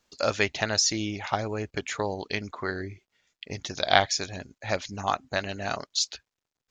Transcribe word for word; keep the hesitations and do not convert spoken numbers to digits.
of a Tennessee Highway Patrol inquiry into the accident have not been announced.